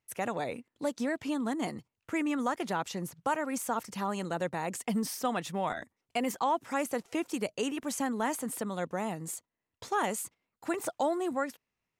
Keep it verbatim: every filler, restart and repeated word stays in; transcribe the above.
Getaway, like European linen, premium luggage options, buttery soft Italian leather bags, and so much more. And is all priced at fifty to eighty percent less than similar brands. Plus, Quince only works